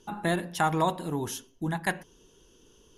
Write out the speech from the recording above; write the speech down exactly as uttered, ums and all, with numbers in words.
per Charlotte Russe, una cattiva